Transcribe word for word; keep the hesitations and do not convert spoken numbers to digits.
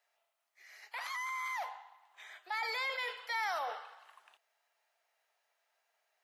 Ah! My lemon fell!